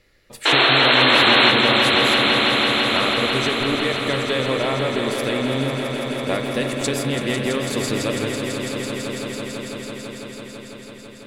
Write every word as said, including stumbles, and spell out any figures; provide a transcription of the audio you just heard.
Všechny rány zvyky domácnosti. A protože průběh každého rána byl stejný, tak teď přesně věděl, co se za dveře.